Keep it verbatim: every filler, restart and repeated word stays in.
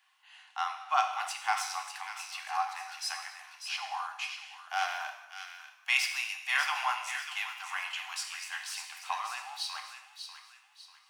Um, but once he passes on to to Alexander the Second and George, uh, basically they're the ones that give the range of whiskeys their distinctive color labels.